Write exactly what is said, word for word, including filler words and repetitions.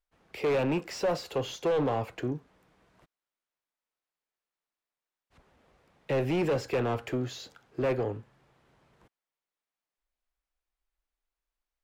Και ανοίξα στο στόμα αυτού, εδίδασκεν αυτούς λέγον.